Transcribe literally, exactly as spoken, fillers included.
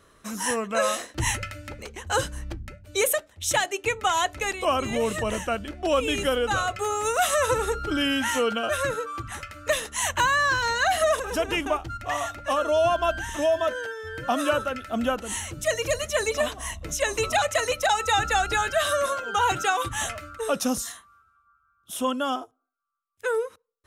सोना ये सब शादी के बाद करेंगे। और गोड़ परता नहीं वो नहीं करे बाबू प्लीज सोना। अच्छा ठीक बा रो मत रो मत हम जाता नहीं हम जाता नहीं। जल्दी जल्दी जल्दी जाओ जल्दी जाओ जल्दी जाओ जाओ जाओ जाओ जाओ बाहर जाओ। अच्छा सोना